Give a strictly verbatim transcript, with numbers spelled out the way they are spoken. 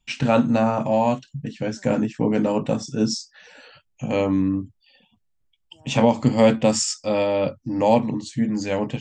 strandnaher Ort. Ich weiß gar nicht, wo genau das ist. Ähm, Ich habe auch gehört, dass äh, Norden und Süden sehr